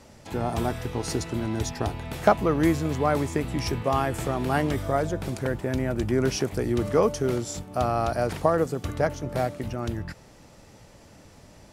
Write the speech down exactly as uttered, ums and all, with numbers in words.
Uh, electrical system in this truck. A couple of reasons why we think you should buy from Langley Chrysler compared to any other dealership that you would go to is uh, as part of the protection package on your truck.